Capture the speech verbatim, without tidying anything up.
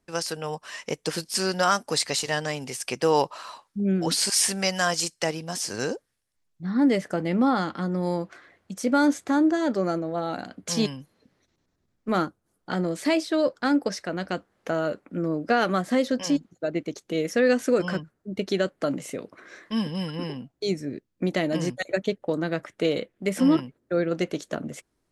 はその、えっと、普通のあんこしか知らないんですけど、おうん。すすめな味ってあります？なんですかね。まあ、あの、一番スタンダードなのは、チーズ。うん。まあ、あの、最初、あんこしかなかったのが、まあ、最初うん。チーズが出てきて、それがすごい画期うん。的だったんですよ。うん。うん。チーズみたいなうん。時代が結構長くて、で、その後いうん。ろいろ出てきたんです。